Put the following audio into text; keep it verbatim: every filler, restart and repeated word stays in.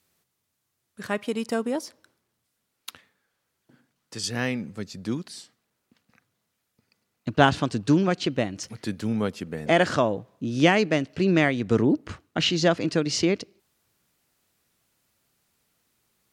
Begrijp je die, Tobias? Te zijn wat je doet. In plaats van te doen wat je bent. Te doen wat je bent. Ergo, jij bent primair je beroep als je jezelf introduceert.